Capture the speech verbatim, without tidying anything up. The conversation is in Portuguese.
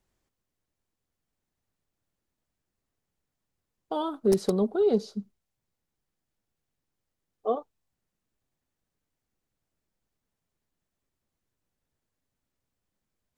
Ah, esse eu não conheço. Ó,